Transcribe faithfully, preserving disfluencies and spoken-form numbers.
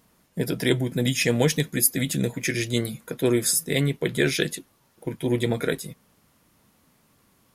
Это требует наличия мощных представительных учреждений, которые в состоянии поддержать культуру демократии.